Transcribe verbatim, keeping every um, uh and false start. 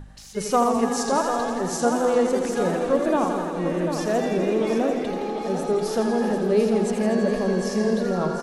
The song had stopped as suddenly as it began. Broken off, he would have said, in the middle of a note, as though someone had laid his hand upon the singer's mouth.